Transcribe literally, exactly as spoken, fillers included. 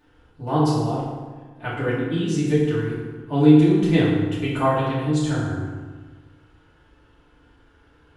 Launcelot, after an easy victory, only doomed him to be carded in his turn.